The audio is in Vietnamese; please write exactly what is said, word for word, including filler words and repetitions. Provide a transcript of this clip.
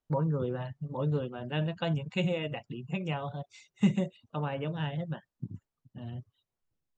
Mỗi người mà, mỗi người mà nó nó có những cái đặc điểm khác nhau thôi, không ai giống ai hết mà. À.